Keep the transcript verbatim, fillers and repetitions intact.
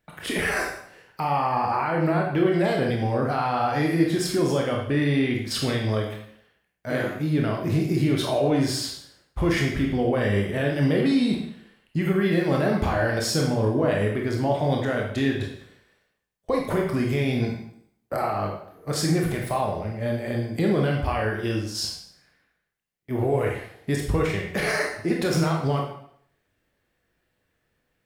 Uh, I'm not doing that anymore. Uh, it, it just feels like a big swing. Like, yeah. uh, you know, he, he was always pushing people away. And, and maybe you could read Inland Empire in a similar way, because Mulholland Drive did quite quickly gain uh, a significant following. And, and Inland Empire is, boy, it's pushing. It does not want